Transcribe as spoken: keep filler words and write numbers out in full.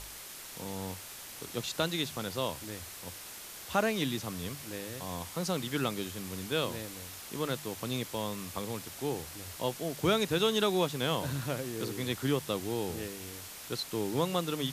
어, 역시 딴지 게시판에서 네. 어, 팔행일이삼님 네. 어, 항상 리뷰를 남겨주시는 분인데요. 네, 네. 이번에 또 버닝잇번 방송을 듣고 네. 어, 어, 고향이 대전이라고 하시네요. 예, 그래서 굉장히 그리웠다고. 예, 예. 그래서 또 음악만 들으면